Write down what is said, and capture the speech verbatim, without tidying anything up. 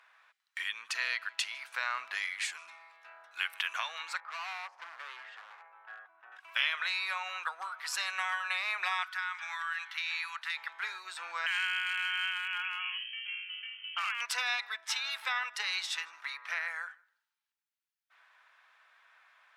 Integrity Foundation, lifting homes across the nation. Family owned, our work is in our name. Lifetime warranty will take your blues away. Integrity Foundation Repair.